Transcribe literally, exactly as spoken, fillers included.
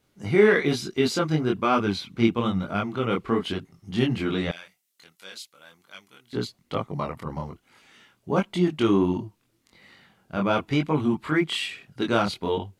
Here is is something that bothers people, and I'm going to approach it gingerly, I confess, but I'm I'm going to just talk about it for a moment. What do you do about people who preach the gospel